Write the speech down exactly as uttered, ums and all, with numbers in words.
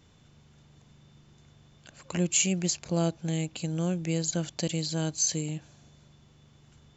включи бесплатное кино без авторизации